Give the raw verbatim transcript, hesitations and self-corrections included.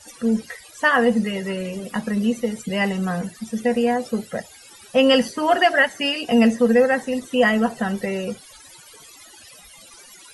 tú sabes de, de aprendices de alemán. Eso sería súper. En el sur de Brasil, en el sur de Brasil sí hay bastante